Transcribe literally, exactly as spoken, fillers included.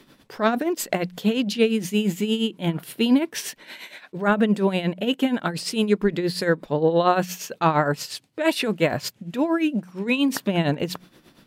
Province at K J Z Z in Phoenix. Robin Doyen Aiken, our senior producer, plus our special guest, Dory Greenspan, is